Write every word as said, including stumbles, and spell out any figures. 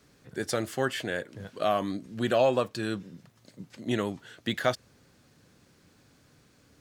It's unfortunate. Yeah. Um, we'd all love to, you know, be custom.